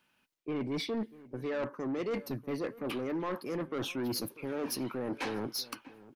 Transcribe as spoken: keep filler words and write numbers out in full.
In addition, they are permitted to visit for landmark anniversaries of parents and grandparents.